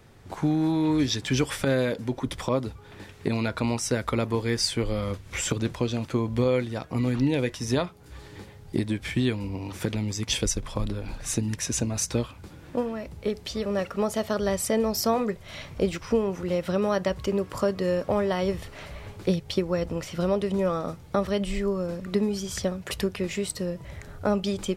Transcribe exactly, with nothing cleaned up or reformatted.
Du coup, j'ai toujours fait beaucoup de prod et on a commencé à collaborer sur, euh, sur des projets un peu au bol il y a un an et demi avec Isia. Et depuis, on fait de la musique, je fais ses prods, ses mix et ses masters. Ouais, et puis on a commencé à faire de la scène ensemble et du coup, on voulait vraiment adapter nos prods en live. Et puis ouais, donc c'est vraiment devenu un, un vrai duo de musiciens plutôt que juste un beat et